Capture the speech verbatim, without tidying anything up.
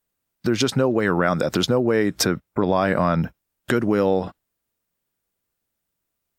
there's just no way around that. There's no way to rely on goodwill